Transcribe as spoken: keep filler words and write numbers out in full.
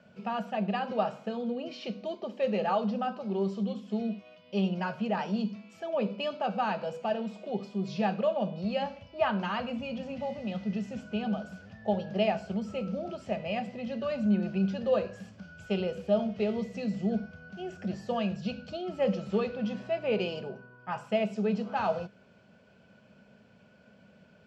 Faça graduação no Instituto Federal de Mato Grosso do Sul. Em Naviraí, são oitenta vagas para os cursos de Agronomia e Análise e Desenvolvimento de Sistemas, com ingresso no segundo semestre de dois mil e vinte e dois. Seleção pelo SISU. Inscrições de quinze a dezoito de fevereiro. Acesse o edital em